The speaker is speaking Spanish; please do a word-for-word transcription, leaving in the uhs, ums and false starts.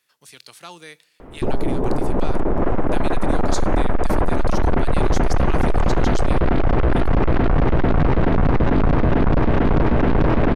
un cierto fraude y él no ha querido participar, también ha tenido ocasión de defender a otros compañeros que estaban haciendo las cosas bien.